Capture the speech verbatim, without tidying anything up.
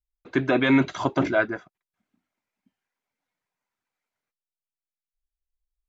تبدأ بيها إن أنت تخطط لأهدافك.